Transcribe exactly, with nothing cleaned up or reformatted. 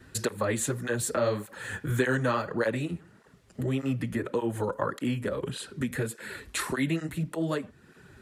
divisiveness of they're not ready. We need to get over our egos, because treating people like